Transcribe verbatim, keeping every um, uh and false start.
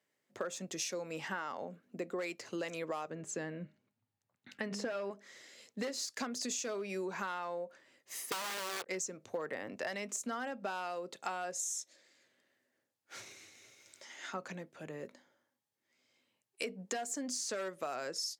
person to show me how, the great Lenny Robinson. And so this comes to show you how failure is important. And it's not about us, how can I put it? It doesn't serve us